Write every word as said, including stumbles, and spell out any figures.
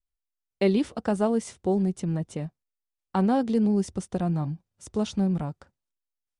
Элиф оказалась в полной темноте. Она оглянулась по сторонам, сплошной мрак.